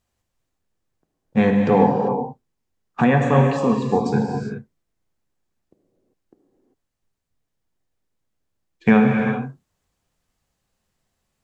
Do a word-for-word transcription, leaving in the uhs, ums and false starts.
えーっと、速さを競うスポーツ。違う。